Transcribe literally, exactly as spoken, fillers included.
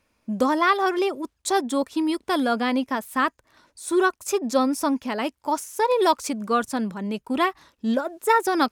दलालहरूले उच्च जोखिमयुक्त लगानीका साथ सुरक्षित जनसङ्ख्यालाई कसरी लक्षित गर्छन् भन्ने कुरा लज्जाजनक छ।